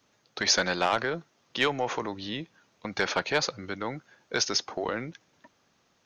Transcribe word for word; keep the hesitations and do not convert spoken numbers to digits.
Durch seine Lage, Geomorphologie und der Verkehrsanbindung ist es Polen